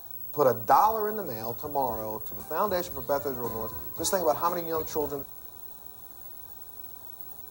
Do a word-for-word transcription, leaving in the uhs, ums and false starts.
Put a dollar in the mail tomorrow to the Foundation for Beth Israel North. Just think about how many young children